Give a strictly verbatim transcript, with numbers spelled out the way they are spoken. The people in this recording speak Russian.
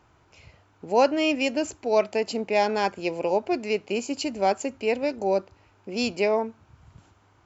Водные виды спорта. Чемпионат Европы две тысячи двадцать первый год. Видео.